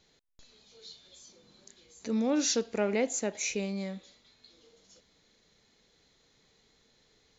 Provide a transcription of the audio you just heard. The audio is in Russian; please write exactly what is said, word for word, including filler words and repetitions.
ты можешь отправлять сообщения